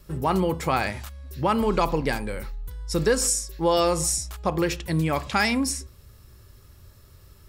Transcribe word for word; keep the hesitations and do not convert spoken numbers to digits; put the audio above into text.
One more try, one more doppelganger. So this was published in New York Times.